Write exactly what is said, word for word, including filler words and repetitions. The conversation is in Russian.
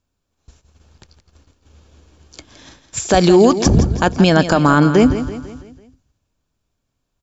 салют отмена команды